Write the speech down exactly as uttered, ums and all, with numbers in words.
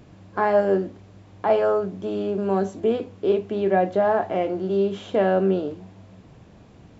Aidli Mosbit A P Rajah and Lee Shermay